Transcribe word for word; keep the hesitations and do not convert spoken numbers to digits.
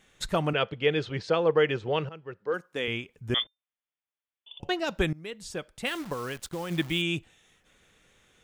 It's coming up again as we celebrate his one hundredth birthday. The- coming up in mid-September, it's going to be